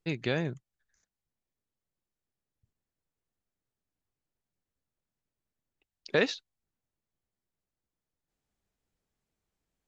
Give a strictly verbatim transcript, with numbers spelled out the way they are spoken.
Ey, geil. Echt?